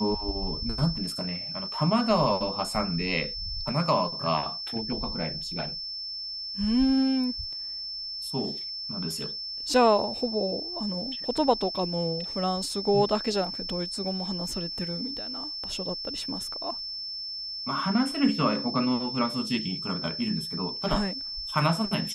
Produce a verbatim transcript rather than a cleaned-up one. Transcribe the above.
と、なんていうんですかね、あの、多摩川を挟んで、神奈川か東京かくらいの違い。うーん。そうなんですよ。じゃあ、ほぼ、あの、言葉とかもフランス語だけじゃなくてドイツ語も話されてるみたいな場所だったりしますか？まあ、話せる人は他のフランスの地域に比べたらいるんですけど、ただ、はい。話さない